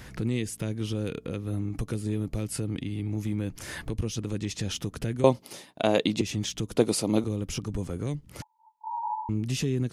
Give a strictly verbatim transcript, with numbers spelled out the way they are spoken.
To nie jest tak, że pokazujemy palcem i mówimy poproszę dwadzieścia sztuk tego i dziesięć sztuk tego samego, ale przygubowego. Dzisiaj jednak